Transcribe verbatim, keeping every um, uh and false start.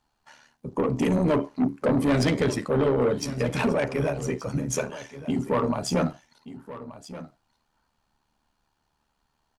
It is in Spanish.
tiene uno confianza en que el psicólogo o el psiquiatra va a quedarse con esa información. información.